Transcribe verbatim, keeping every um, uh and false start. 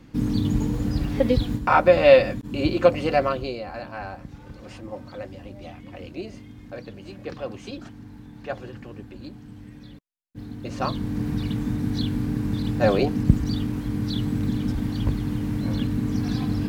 Ah ben, il conduisait la mariée à, à, à la mairie, puis à, à l'église, avec la musique, puis après aussi, puis on faisait le tour du pays. Et ça. Ah oui.